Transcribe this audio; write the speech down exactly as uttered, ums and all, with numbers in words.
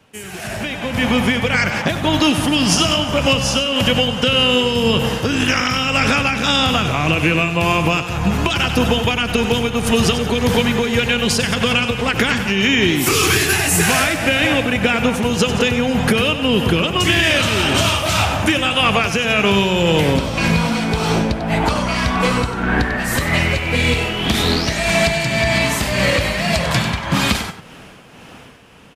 Vem comigo vibrar, é gol do Flusão, promoção de montão. Rala, rala, rala, rala Vila Nova. Barato bom, barato bom é do Flusão. Coro como em Goiânia no Serra Dourado, placar de vai bem, obrigado Flusão, tem um cano, cano nele. Vila Nova zero.